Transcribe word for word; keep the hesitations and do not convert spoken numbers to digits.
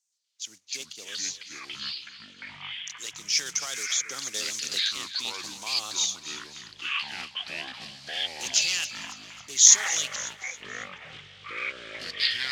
It's ridiculous. They can sure try to exterminate them, but they can't beat Hamas. They can't. They certainly can't.